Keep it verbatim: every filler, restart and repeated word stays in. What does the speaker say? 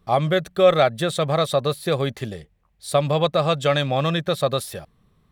ଆମ୍ବେଦକର ରାଜ୍ୟସଭାର ସଦସ୍ୟ ହୋଇଥିଲେ, ସମ୍ଭବତଃ ଜଣେ ମନୋନୀତ ସଦସ୍ୟ ।